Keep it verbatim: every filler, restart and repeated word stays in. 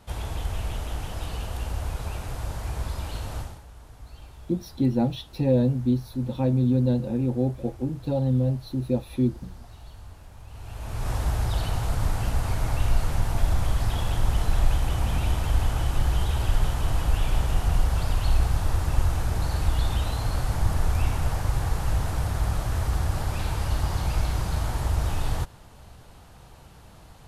Insgesamt stehen bis zu drei Millionen Euro pro Unternehmen zur Verfügung.